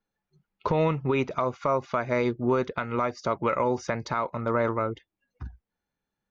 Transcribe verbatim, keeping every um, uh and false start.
Corn, wheat, alfalfa, hay, wood and livestock were all sent out on the railroad.